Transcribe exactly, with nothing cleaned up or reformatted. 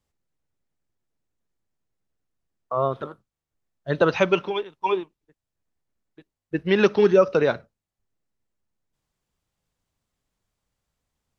اه طب انت بتحب الكوميدي الكوميدي بتميل للكوميدي اكتر يعني؟